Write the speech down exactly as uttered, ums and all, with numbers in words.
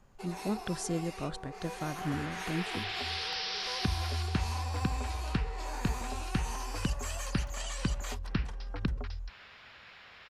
You want to save your prospective father-in-law, don't you?